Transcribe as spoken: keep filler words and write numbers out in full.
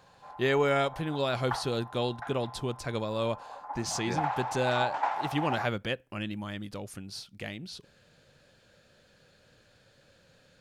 Yeah, we're uh, pinning all our hopes to a gold, good old Tua Tagovailoa this season. Yeah. But uh, if you want to have a bet on any Miami Dolphins games,